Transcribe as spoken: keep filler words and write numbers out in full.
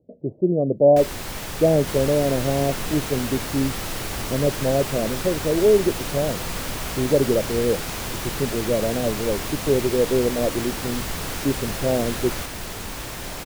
just sitting on the bike, going for an hour and a half, whistling Dixie, and that's my time. And people say, where do you get the time? So you've got to get up there. It's as simple as that. I know there's a lot of people over there that might be listening different times, but